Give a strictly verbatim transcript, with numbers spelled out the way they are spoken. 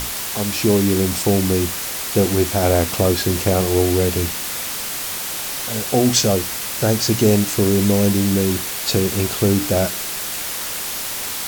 I'm sure you'll inform me that we've had our close encounter already. And also, thanks again for reminding me to include that